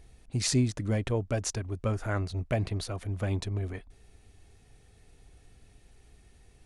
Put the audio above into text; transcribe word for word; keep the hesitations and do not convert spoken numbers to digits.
He seized the great old bedstead with both hands and bent himself in vain to move it.